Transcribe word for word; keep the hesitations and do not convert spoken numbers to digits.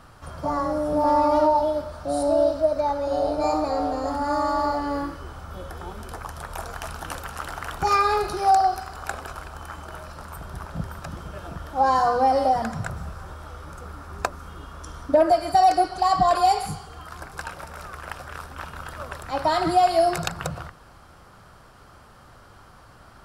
Thank you. Wow, well done. Don't they deserve a good clap, audience? I can't hear you.